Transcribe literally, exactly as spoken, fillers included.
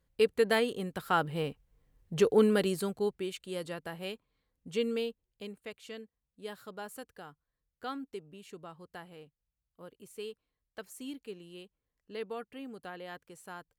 ابتدائی انتخاب ہے جو ان مریضوں کو پیش کیا جاتا ہے جن میں انفیکشن یا خباثت کا کم طبی شبہ ہوتا ہے اور اسے تفسیر کے لیے لیبارٹری مطالعات کے ساتھ